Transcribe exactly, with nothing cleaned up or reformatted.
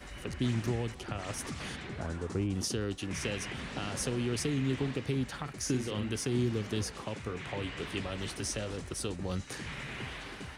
It's being broadcast. And the brain surgeon says, uh, so you're saying you're going to pay taxes on the sale of this copper pipe if you manage to sell it to someone?